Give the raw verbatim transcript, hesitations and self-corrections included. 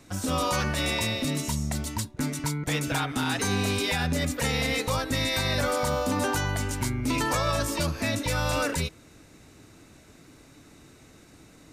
Petra María de Pregonero y José Eugenio Ríos.